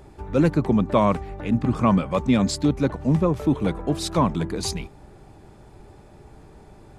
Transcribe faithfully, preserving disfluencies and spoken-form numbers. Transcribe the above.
billike kommentaar en programme wat nie aanstootlik, onwelvoeglik of skadelik is nie.